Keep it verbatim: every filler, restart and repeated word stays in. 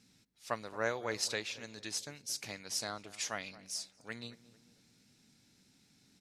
From the railway station in the distance came the sound of trains, ringing